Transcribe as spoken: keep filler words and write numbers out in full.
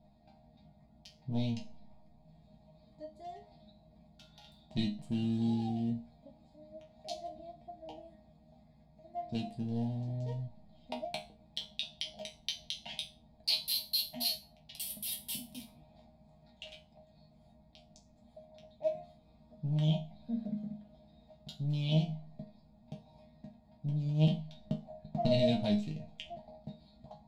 喂，滋滋，滋滋，滋滋，你，你，你，嘿嘿，拍谁？